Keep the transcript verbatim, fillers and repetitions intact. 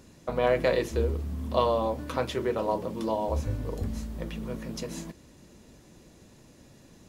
America is a uh, country with a lot of laws and rules, and people can just